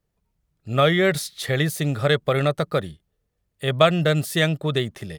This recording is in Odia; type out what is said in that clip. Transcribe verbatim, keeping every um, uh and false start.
ନଇଏଡ୍ସ ଛେଳି ଶିଙ୍ଘରେ ପରିଣତ କରି ଏବାନ୍‌ଡାନ୍ସିଆଙ୍କୁ ଦେଇଥିଲେ ।